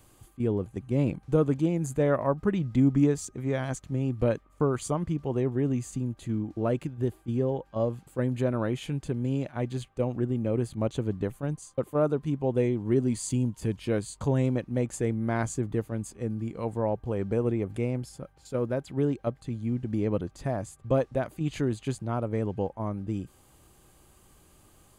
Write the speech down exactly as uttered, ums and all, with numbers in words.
feel of the game. Though the gains there are pretty dubious if you ask me, but for some people they really seem to like the feel of frame generation. To me, I just don't really notice much of a difference, but for other people they really seem to just claim it makes a massive difference in the overall playability of games. So that's really up to you to be able to test, but that feature is just not available on the